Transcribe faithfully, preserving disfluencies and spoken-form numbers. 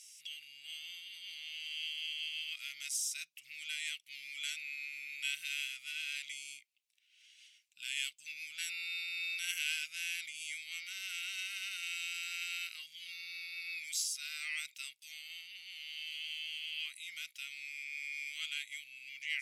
ضراء مسته ليقولن هذا لي ليقولن هذا لي وما أظن الساعة قائمة ولئن رجعت